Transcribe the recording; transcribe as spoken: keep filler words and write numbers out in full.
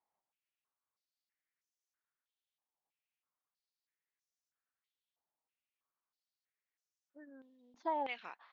อืม ใช่เลยค่ะ